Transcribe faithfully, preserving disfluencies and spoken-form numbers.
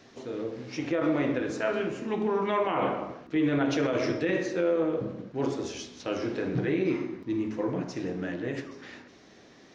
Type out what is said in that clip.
Și chiar nu mă interesează, sunt lucruri normale. Fiind în același județ, vor să se ajute între ei, din informațiile mele.